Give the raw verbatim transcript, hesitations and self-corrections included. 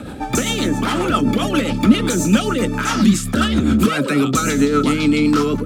Bands, roll up, roll it. Niggas know that I be stunting. One thing about it is, you ain't even know it.